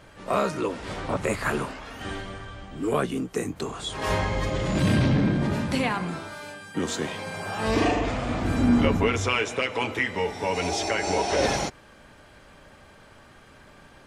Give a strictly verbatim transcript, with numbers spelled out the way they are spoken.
Hazlo o déjalo. No hay intentos. Te amo. Lo sé. La fuerza está contigo, joven Skywalker.